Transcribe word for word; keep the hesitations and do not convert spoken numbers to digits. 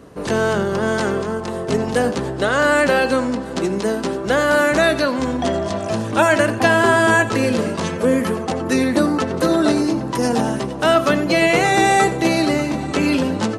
இந்த நாடகம் இந்த நாடகம் அடற்காட்டிலே விழும் திடும் துளிகளாய் அவன்